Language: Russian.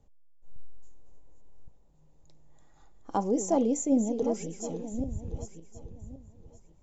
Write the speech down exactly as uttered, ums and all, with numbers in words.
а вы с алисой не дружите